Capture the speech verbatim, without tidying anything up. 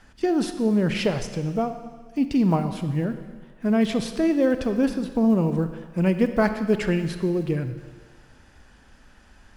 She has a school near Sheston, about eighteen miles from here, and I shall stay there till this is blown over and I get back to the training school again.